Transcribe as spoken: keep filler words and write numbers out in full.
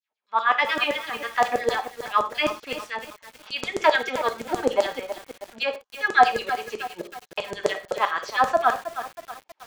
വാടക വീട് കണ്ടെത്താനുള്ള ബ്രോക്കറേജ് ഫീസ് ഹിഡൻ ചലഞ്ചിൽ ഒന്നുമില്ലാതെ വ്യക്തമായി വിവരിച്ചിരിക്കുന്നു എന്നത് ഒരു ആശ്വാസമാണ്.